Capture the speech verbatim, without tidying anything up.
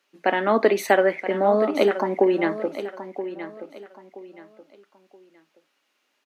para no autorizar de este modo el concubinato.